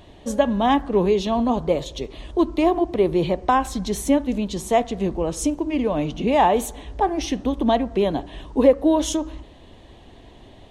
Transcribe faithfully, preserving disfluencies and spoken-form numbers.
da macro-região Nordeste. O termo prevê repasse de cento e vinte e sete vírgula cinco milhões de reais para o Instituto Mário Pena. O recurso